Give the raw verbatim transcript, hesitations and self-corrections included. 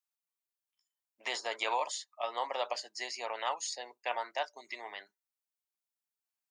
Des de llavors, el nombre de passatgers i aeronaus s'ha incrementat contínuament.